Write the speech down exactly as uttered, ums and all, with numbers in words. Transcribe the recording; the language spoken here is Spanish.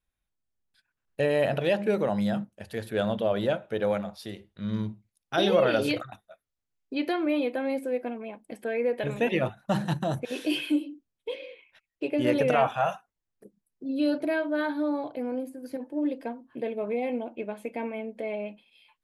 Eh, en realidad estudio economía, estoy estudiando todavía, pero bueno, sí, mm, algo Sí, yo, relacionado. yo también, yo también estudio economía, estoy de ¿En término. serio? Sí, qué ¿Y de qué casualidad. trabajas? Yo trabajo en una institución pública del gobierno y básicamente